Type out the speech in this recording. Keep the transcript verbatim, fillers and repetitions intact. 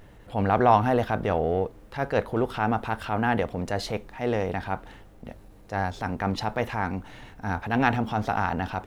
ผมรับรองให้เลยครับเดี๋ยวถ้าเกิดคุณลูกค้ามาพักคราวหน้าเดี๋ยวผมจะเช็คให้เลยนะครับจะสั่งกำชับไปทางพนักงานทำความสะอาดนะครับ